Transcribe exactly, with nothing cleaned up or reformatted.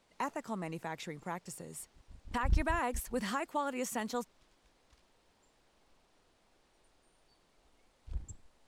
ethical manufacturing practices. Pack your bags with high-quality essentials.